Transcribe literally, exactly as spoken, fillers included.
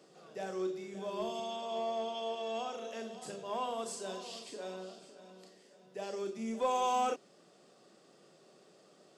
در و دیوار التماسش کرد، در و دیوار